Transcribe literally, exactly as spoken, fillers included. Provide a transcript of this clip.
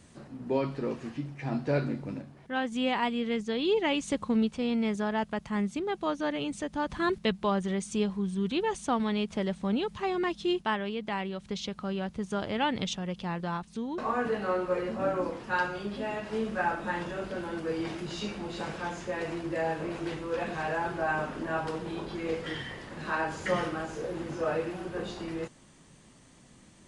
با ترافیکی کمتر میکنه. راضیه علیرضایی رئیس کمیته نظارت و تنظیم بازار این ستاد هم به بازرسی حضوری و سامانه تلفنی و پیامکی برای دریافت شکایات زائران اشاره کرد و افزود: آرد نانوایی‌ها رو تامین کردیم و پنجاه تا نانوایی پیشی مشخص کردیم در رینگ دور حرم و نواحی که هر سال مسائل زائرین رو داشتیم.